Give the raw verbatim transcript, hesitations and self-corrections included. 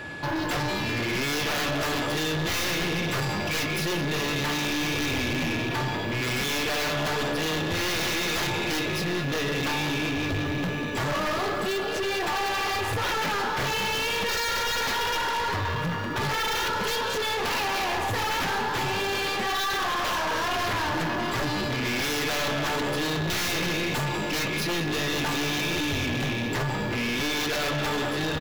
मेरा मुझ में किछ नहीं, मेरा मुझ में किछ नहीं, वो किछ है सो तेरा, वो किछ है सो तेरा, मेरा मुझ में किछ नहीं, मेरा मुझ